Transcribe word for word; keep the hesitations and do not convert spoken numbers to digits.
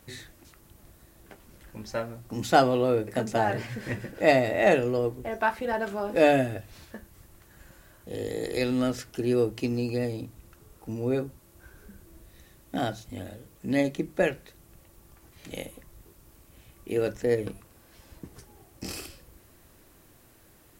Começava? Começava logo a cantar. É, era logo. Era para afinar a voz. É. Ele não se criou aqui ninguém como eu. Não, senhora, nem aqui perto. É. Eu até